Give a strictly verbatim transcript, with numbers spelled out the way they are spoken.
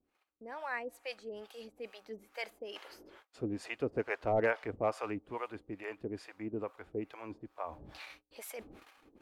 Não há expediente recebido de terceiros. Solicito à secretária que faça a leitura do expediente recebido da prefeita municipal. Receb...